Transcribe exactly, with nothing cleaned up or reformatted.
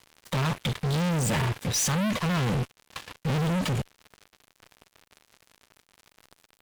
thought it means that for some time, even for the